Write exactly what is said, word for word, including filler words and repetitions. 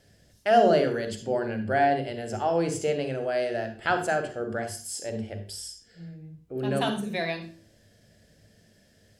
L A rich born and bred, and is always standing in a way that pouts out her breasts and hips. Mm. That no, sounds very...